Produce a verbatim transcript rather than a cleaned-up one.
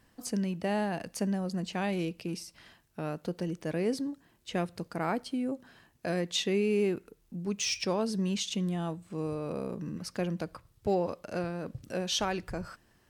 Це не йде, це не означає якийсь е, тоталітаризм чи автократію, е, чи будь-що зміщення в, скажімо так, по е, е, шальках